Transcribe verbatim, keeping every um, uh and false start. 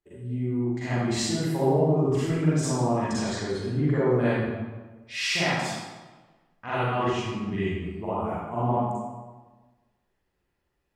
you can be stood for longer than three minutes online in Tesco's, and you go and then shout at another human being like that. I'm like,